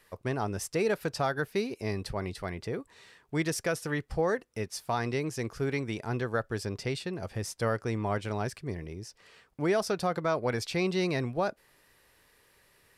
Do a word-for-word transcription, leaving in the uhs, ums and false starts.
On the state of photography in twenty twenty-two. We discussed the report, its findings, including the underrepresentation of historically marginalized communities. We also talk about what is changing and what